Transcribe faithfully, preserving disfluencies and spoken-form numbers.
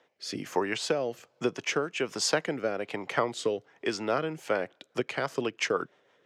See for yourself that the Church of the Second Vatican Council is not in fact the Catholic Church.